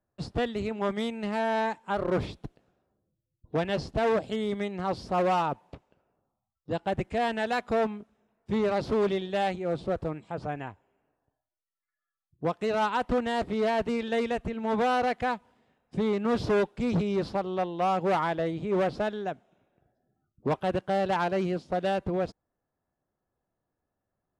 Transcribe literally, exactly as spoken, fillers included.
نستلهم منها الرشد ونستوحي منها الصواب. لقد كان لكم في رسول الله أسوة حسنة. وقراءتنا في هذه الليلة المباركة في نسكه صلى الله عليه وسلم، وقد قال عليه الصلاة والسلام: